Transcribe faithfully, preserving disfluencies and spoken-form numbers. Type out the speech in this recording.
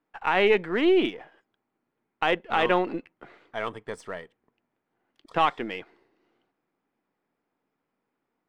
I agree. I, no, I don't... I don't think that's right. Talk to me.